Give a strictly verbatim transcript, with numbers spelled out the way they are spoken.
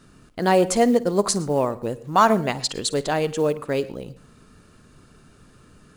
and I attended the Luxembourg with modern masters, which I enjoyed greatly.